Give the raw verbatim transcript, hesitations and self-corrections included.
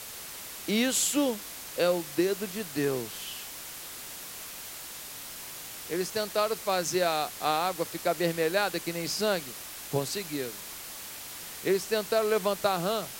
Isso é o dedo de Deus. Eles tentaram fazer a, a água ficar avermelhada, que nem sangue. Conseguiram. Eles tentaram levantar a rã,